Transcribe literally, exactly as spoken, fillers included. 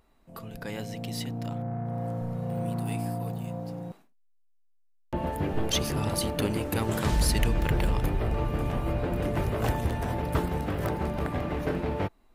Kolika jazyky světa umí dvojich chodit. Přichází to někam, kam si do prdele.